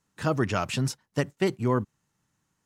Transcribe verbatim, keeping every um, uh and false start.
Coverage options that fit your